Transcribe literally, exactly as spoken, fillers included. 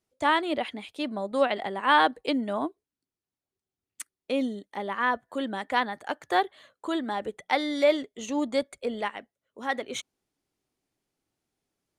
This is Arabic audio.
تاني رح نحكي بموضوع الألعاب إنه الألعاب كل ما كانت أكتر كل ما بتقلل جودة اللعب، وهذا الإشي